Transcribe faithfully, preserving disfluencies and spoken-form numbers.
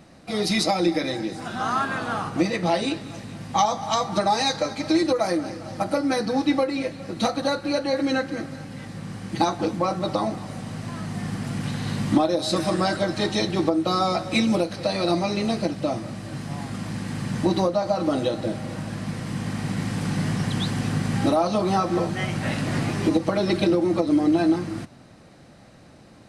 इसी साल ही करेंगे। मेरे भाई आप आप दौड़ाएं, अकल कितनी दौड़ाएंगे? अकल महदूद ही बड़ी है, तो थक जाती है डेढ़ मिनट में। मैं आपको एक बात बताऊं, हमारे असर फरमाया करते थे जो बंदा इल्म रखता है और अमल नहीं ना करता वो तो अदाकार बन जाता है। नाराज हो गए आप लोग? क्योंकि पढ़े लिखे लोगों का जमाना है ना।